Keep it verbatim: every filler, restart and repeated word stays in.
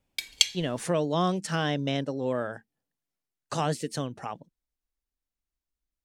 you know, for a long time, Mandalore caused its own problem.